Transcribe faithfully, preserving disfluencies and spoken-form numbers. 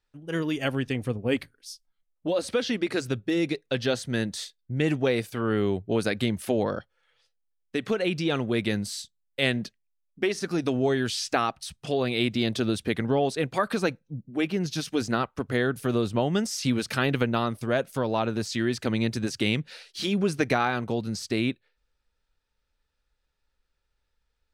literally everything for the Lakers. Well, especially because the big adjustment midway through, what was that, game four, they put A D on Wiggins, and basically the Warriors stopped pulling A D into those pick and rolls, in part because like Wiggins just was not prepared for those moments. He was kind of a non-threat for a lot of the series coming into this game. He was the guy on Golden State